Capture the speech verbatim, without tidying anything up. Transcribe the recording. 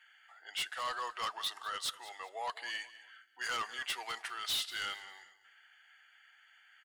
in Chicago. Doug was in grad school in Milwaukee. We had a mutual interest in